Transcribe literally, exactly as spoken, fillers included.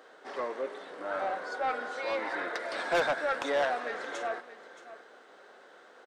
Talbot? No. Uh, Swansea. Swansea. Yeah.